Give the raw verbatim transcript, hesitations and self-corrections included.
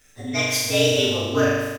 The next day they were worth